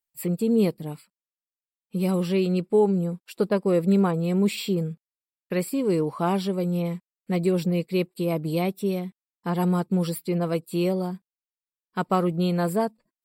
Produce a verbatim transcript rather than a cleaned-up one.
сантиметров. Я уже и не помню, что такое внимание мужчин. Красивые ухаживания, надежные крепкие объятия, аромат мужественного тела. А пару дней назад